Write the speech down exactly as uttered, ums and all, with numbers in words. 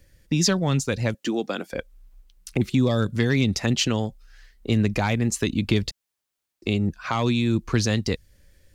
These are ones that have dual benefit. If you are very intentional in the guidance that you give, to, in how you present it,